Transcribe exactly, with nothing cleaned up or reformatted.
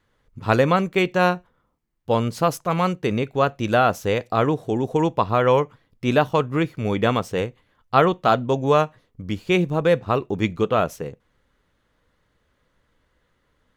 ভালেমানকেইটা পঞ্চাশটামান তেনেকুৱা টিলা আছে আৰু সৰু সৰু পাহাৰৰ টিলাসদৃশ মৈদাম আছে আৰু তাত বগোৱা বিশেষভাৱে ভাল অভিজ্ঞতা আছে